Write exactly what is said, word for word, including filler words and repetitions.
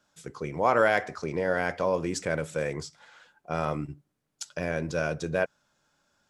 the Clean Water Act, the Clean Air Act, all of these kind of things. Um, and uh, did that